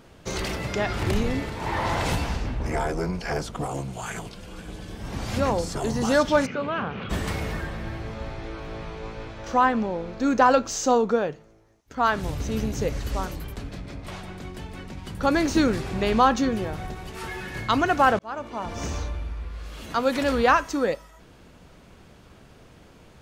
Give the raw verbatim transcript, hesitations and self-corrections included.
Get in. The island has grown wild. Yo, so is the zero point still there? Primal. Dude, that looks so good. Primal. Season six. Primal. Coming soon. Neymar Junior I'm gonna buy the battle pass. And we're gonna react to it.